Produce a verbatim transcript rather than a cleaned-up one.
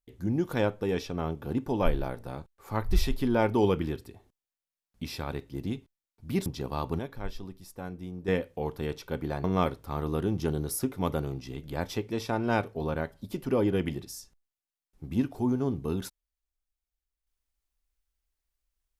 günlük hayatta yaşanan garip olaylarda farklı şekillerde olabilirdi. İşaretleri bir cevabına karşılık istendiğinde ortaya çıkabilenler tanrıların canını sıkmadan önce gerçekleşenler olarak iki türe ayırabiliriz. Bir koyunun bağırsağında